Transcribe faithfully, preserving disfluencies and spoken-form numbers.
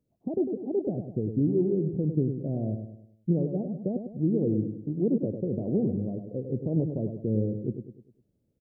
How did, how did that shape you in terms of, uh, you know, that that's really, what does that say about women? Like, it's almost like the, it's,